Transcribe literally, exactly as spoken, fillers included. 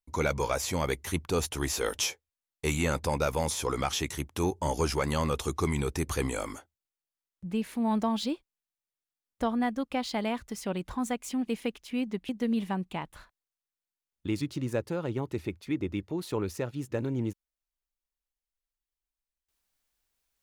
Collaboration avec Cryptost Research. Ayez un temps d'avance sur le marché crypto en rejoignant notre communauté premium. Des fonds en danger? Tornado Cash alerte sur les transactions effectuées depuis deux mille vingt-quatre. Les utilisateurs ayant effectué des dépôts sur le service d'anonymisation